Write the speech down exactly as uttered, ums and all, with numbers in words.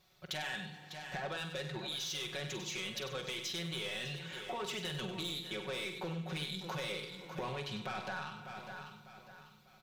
战，台湾本土意识跟主权就会被牵连，过去的努力也会功亏一篑。王威婷报道。